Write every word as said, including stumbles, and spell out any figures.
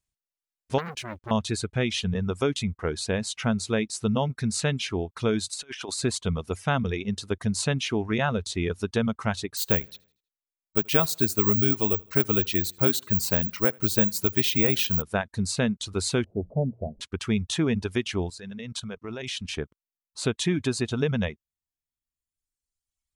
Voluntary participation in the voting process translates the non-consensual closed social system of the family into the consensual reality of the democratic state. But just as the removal of privileges post-consent represents the vitiation of that consent to the social contract between two individuals in an intimate relationship, so too does it eliminate